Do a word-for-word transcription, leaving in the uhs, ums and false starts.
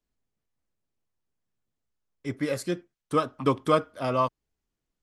Et puis, est-ce que toi, donc toi, alors,